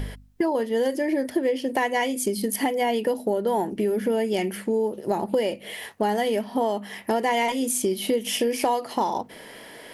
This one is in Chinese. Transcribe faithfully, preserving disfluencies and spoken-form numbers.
就我觉得，就是特别是大家一起去参加一个活动，比如说演出晚会，完了以后，然后大家一起去吃烧烤。